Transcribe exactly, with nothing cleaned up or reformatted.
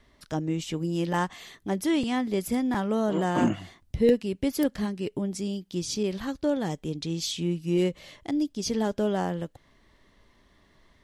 가뮤슈기라 ngazuya lechen lo la pyogi pechu khangi unjin gishi lakdo la denji shuyu ani gishi lakdo la